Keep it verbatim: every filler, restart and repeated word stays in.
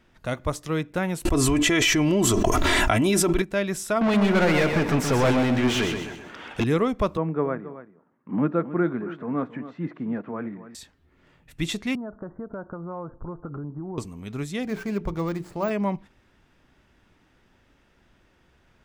Как построить танец под звучащую музыку. Они изобретали самые невероятные танцевальные движения. Лерой потом говорил: «Мы так прыгали, что у нас чуть сиськи не отвалились». Впечатление от кассеты оказалось просто грандиозным, и друзья решили поговорить с Лаймом